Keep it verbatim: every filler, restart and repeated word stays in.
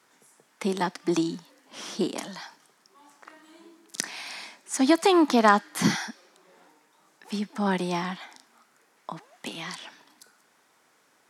till att bli hel. Så jag tänker att vi börjar och ber.